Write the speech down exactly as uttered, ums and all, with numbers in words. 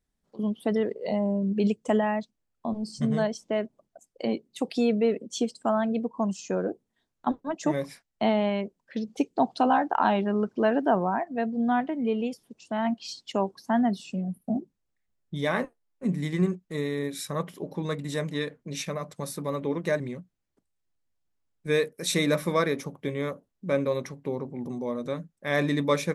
Uzun süredir e, birlikteler. Onun Hı hı. dışında işte e, çok iyi bir çift falan gibi konuşuyoruz. Ama çok Evet. e, kritik noktalarda ayrılıkları da var ve bunlarda Lily'yi suçlayan kişi çok. Sen ne düşünüyorsun? Yani Lili'nin e, sanat okuluna gideceğim diye nişan atması bana doğru gelmiyor. Ve şey lafı var ya, çok dönüyor. Ben de onu çok doğru buldum bu arada. Eğer Lili başarılı